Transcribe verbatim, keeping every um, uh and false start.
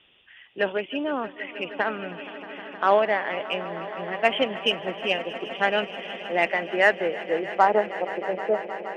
Los vecinos que están ahora en, en la calle sí nos decían que escucharon la cantidad de, de disparos, por supuesto,